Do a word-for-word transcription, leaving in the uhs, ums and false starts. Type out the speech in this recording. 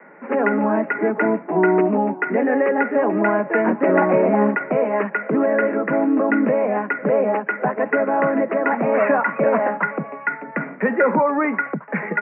Watch your boom boom, neno lela se umwape. Ateba ea, ea, do a little boom boom bear, bear. Baka teba one teba ea, ea. Hey, yo, hurry.